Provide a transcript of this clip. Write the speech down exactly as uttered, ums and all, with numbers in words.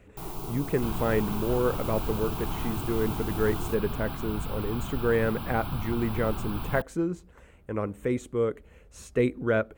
You can find more about the work that she's doing for the great state of Texas on Instagram at Julie Johnson Texas, and on Facebook, State Rep